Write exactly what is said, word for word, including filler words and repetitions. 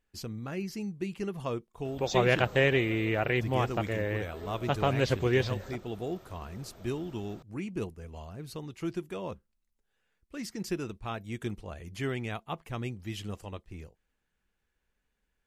Poco había que hacer y a ritmo hasta que hasta donde se pudiese. Please consider the part you can play during our upcoming Visionathon appeal.